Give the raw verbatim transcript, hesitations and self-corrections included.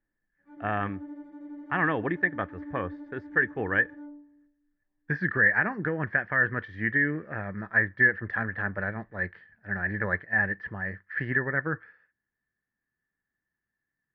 Um, I don't know. What do you think about this post? It's pretty cool, right? This is great. I don't go on Fatfire as much as you do. Um, I do it from time to time, but I don't like, I don't know, I need to like add it to my feed or whatever.